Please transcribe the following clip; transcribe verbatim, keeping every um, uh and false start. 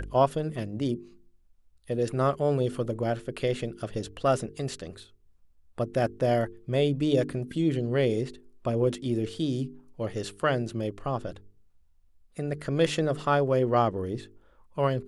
often and deep, it is not only for the gratification of his pleasant instincts, but that there may be a confusion raised by which either he or his friends may profit. In the commission of highway robberies, or in